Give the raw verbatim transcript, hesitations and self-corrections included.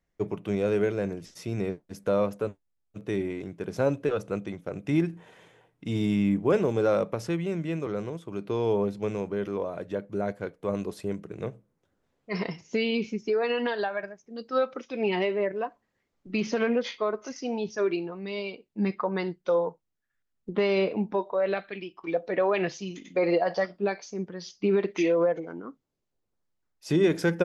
oportunidad de verla en el cine. Está bastante interesante, bastante infantil y bueno, me la pasé bien viéndola, ¿no? Sobre todo es bueno verlo a Jack Black actuando siempre, ¿no? Sí, sí, sí, bueno, no, la verdad es que no tuve oportunidad de verla, vi solo los cortos y mi sobrino me, me comentó de un poco de la película, pero bueno, sí, ver a Jack Black siempre es divertido verlo, ¿no? Sí, exactamente.